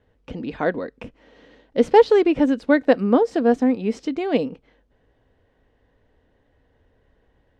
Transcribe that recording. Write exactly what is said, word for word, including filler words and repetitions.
can be hard work, especially because it's work that most of us aren't used to doing.